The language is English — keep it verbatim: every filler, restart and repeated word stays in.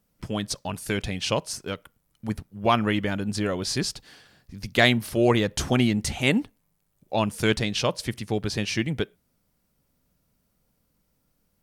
points on thirteen shots uh, with one rebound and zero assist. The game four, he had twenty and ten on thirteen shots, fifty-four percent shooting, but